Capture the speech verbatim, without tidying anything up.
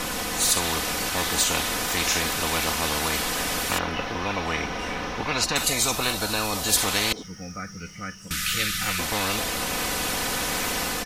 Soul Orchestra featuring Loretto Holloway and Runaway. We're going to step things up a little bit now on Disco Days. We're going back with a track from Kim and Byrne.